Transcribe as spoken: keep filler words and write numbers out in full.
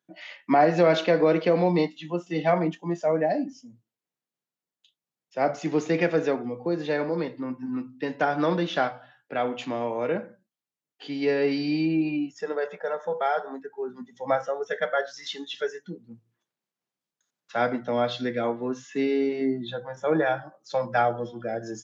Mas eu acho que agora que é o momento de você realmente começar a olhar isso. Sabe? Se você quer fazer alguma coisa, já é o momento. Não, não, tentar não deixar para a última hora, que aí você não vai ficando afobado, muita coisa, muita informação, você acabar desistindo de fazer tudo. Sabe? Então, acho legal você já começar a olhar, sondar alguns lugares assim.